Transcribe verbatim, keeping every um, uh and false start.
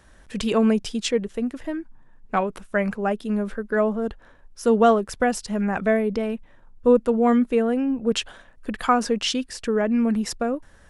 Should he only teach her to think of him? Not with the frank liking of her girlhood, so well expressed to him that very day, but with the warm feeling which could cause her cheeks to redden when he spoke?